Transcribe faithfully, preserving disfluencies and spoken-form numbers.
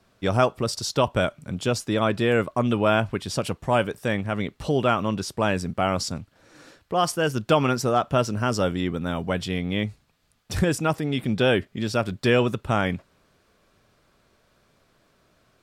You're helpless to stop it, and just the idea of underwear, which is such a private thing, having it pulled out and on display is embarrassing. Plus, there's the dominance that that person has over you when they are wedging you. There's nothing you can do. You just have to deal with the pain.